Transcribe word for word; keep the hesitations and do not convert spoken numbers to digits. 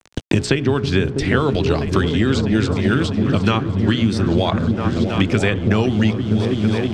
And Saint George did a terrible job for years and years and years of not reusing the water because they had no re